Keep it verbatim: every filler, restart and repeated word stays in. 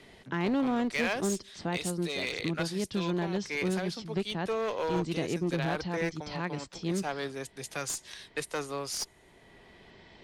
einundneunzig und zweitausendsechs moderierte Journalist Ulrich Wickert, den Sie da eben gehört haben, die Tagesthemen.